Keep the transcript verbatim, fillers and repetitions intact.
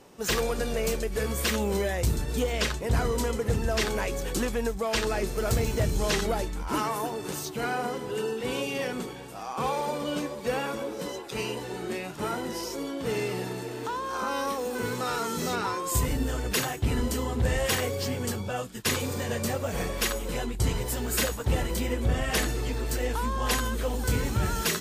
was low on the lamb, it doesn't seem right. Yeah, and I remember them long nights, living the wrong life, but I made that wrong right. All the struggling, all the doubts keep me hustling. Oh my, my. Sitting on the block and I'm doing bad, dreaming about the things that I never had. You got me thinking to myself, I gotta get it, man. You can play if you want, I'm gon' get it, man.